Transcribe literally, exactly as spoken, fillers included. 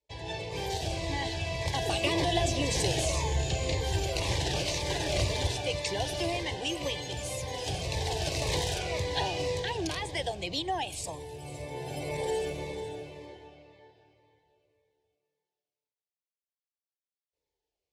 Apagando las luces. Stick close to him and we win this. Uh, hay más de donde vino eso.